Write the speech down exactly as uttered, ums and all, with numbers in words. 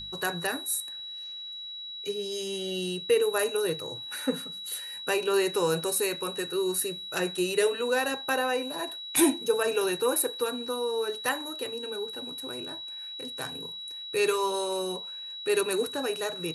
o tap dance, y, pero bailo de todo. Bailo de todo. Entonces, ponte tú, si hay que ir a un lugar a- para bailar, yo bailo de todo, exceptuando el tango, que a mí no me gusta mucho bailar el tango. Pero, pero me gusta bailar de